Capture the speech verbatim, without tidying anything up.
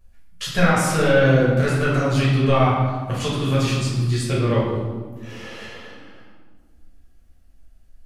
Czy teraz e, prezydent Andrzej Duda na początku dwa tysiące dwudziestego roku